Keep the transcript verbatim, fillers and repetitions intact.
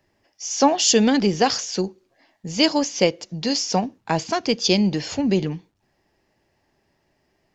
cent chemin des Arceaux, zéro sept, deux cents à Saint-Étienne-de-Fontbellon